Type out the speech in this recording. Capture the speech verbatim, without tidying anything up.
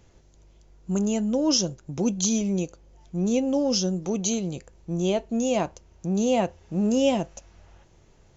мне нужен будильник не нужен будильник нет нет нет нет